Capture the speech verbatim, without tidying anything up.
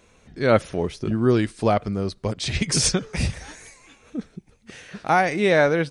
Yeah, I forced it. You're really flapping those butt cheeks. I yeah, there's